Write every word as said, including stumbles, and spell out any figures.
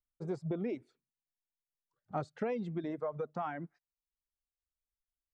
this belief, a strange belief of the time,